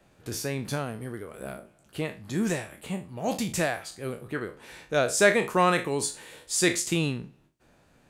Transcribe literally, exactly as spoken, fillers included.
At the same time, here we go. Uh, can't do that. I can't multitask. Okay, here we go. Uh, Second Chronicles sixteen.